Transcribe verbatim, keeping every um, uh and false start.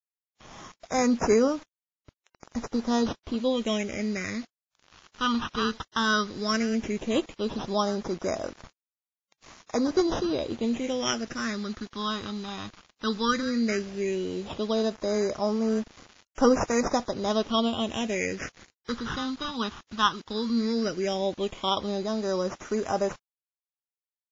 And two, it's because people are going in there from a state of wanting to take versus wanting to give. And you can see it. You can see it a lot of the time when people are in there. The wording they use, the way that they only post their stuff but never comment on others. It's the same thing with that golden rule that we all were taught when we were younger, was treat others